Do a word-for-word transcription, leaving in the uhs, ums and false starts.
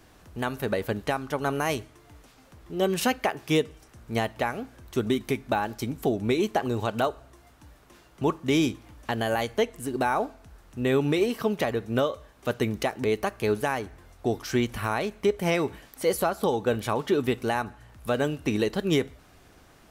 năm phẩy bảy phần trăm trong năm nay. Ngân sách cạn kiệt, Nhà Trắng chuẩn bị kịch bản chính phủ Mỹ tạm ngừng hoạt động. Moody Analytics dự báo, nếu Mỹ không trả được nợ và tình trạng bế tắc kéo dài, cuộc suy thoái tiếp theo sẽ xóa sổ gần sáu triệu việc làm và nâng tỷ lệ thất nghiệp.